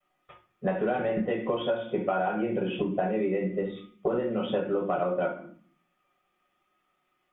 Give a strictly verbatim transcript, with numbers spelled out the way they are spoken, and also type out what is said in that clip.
Naturalmente, cosas que para alguien resultan evidentes pueden no serlo para otra.